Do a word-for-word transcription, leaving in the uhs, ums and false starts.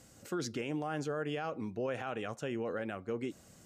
First game lines are already out, and boy, howdy, I'll tell you what right now, go get